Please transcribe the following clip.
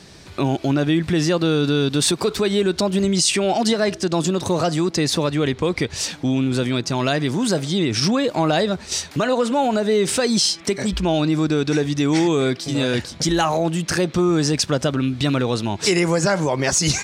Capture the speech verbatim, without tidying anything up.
On avait eu le plaisir de, de, de se côtoyer le temps d'une émission en direct dans une autre radio, T S O Radio à l'époque, où nous avions été en live et vous aviez joué en live. Malheureusement, on avait failli techniquement au niveau de, de la vidéo, euh, qui, euh, qui, qui l'a rendu très peu exploitable, bien malheureusement. Et les voisins vous remercient.